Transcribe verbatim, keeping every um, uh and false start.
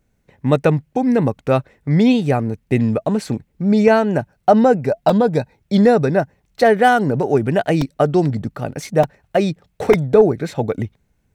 ꯃꯇꯝ ꯄꯨꯝꯅꯃꯛꯇ ꯃꯤ ꯌꯥꯝꯅ ꯇꯤꯟꯕ ꯑꯃꯁꯨꯡ ꯃꯤꯌꯥꯝꯅ ꯑꯃꯒ ꯑꯃꯒ ꯏꯟꯅꯕꯅ ꯆꯔꯥꯡꯅꯕ ꯑꯣꯏꯕꯅ ꯑꯩ ꯑꯗꯣꯝꯒꯤ ꯗꯨꯀꯥꯟ ꯑꯁꯤꯗ ꯑꯩ ꯈꯣꯏꯗꯧ ꯍꯦꯛꯇ ꯁꯥꯎꯒꯠꯂꯤ꯫